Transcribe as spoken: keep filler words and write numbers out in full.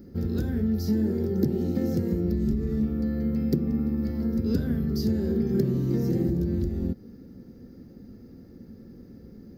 Learn to breathe in you. Learn to breathe in you.